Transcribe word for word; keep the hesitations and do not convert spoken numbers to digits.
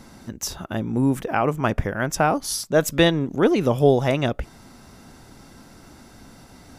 And I moved out of my parents' house. That's been really the whole hang up.